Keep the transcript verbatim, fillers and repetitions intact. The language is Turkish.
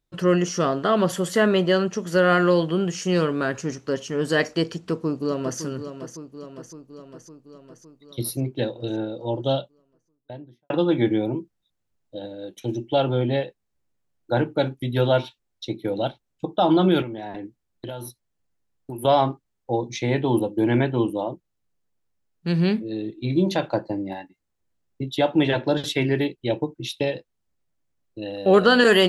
kontrollü şu anda ama sosyal medyanın çok zararlı olduğunu düşünüyorum ben çocuklar için. Özellikle TikTok uygulamasının. Kesinlikle e, orada ben dışarıda da görüyorum. E, çocuklar böyle garip garip videolar çekiyorlar. Çok da anlamıyorum yani. Biraz uzağım. O şeye de uzak, döneme de uzağım. Hı hı. E, ilginç hakikaten yani. Hiç yapmayacakları şeyleri yapıp işte e, Oradan öğreniyorlar